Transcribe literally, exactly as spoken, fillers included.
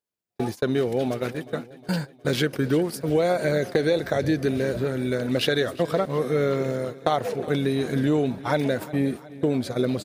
اللي يسميه هما غاديكا لا جي بي دو، وكذلك عديد المشاريع الأخرى. تعرفوا اللي اليوم عندنا في تونس على